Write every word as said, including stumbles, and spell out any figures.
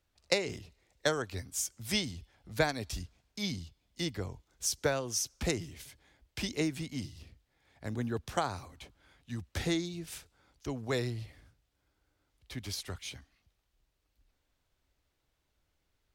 A, arrogance. V, vanity. E, ego, spells pave. P A V E. And when you're proud, you pave the way to destruction.